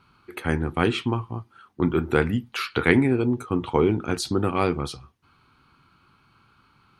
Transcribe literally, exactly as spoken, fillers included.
keine Weichmacher und unterliegt strengeren Kontrollen als Mineralwasser.